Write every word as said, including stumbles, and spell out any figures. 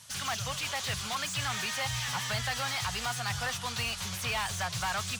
mať počítače v Monikinom byte a v Pentagone a vymazaná korešpondícia za dva roky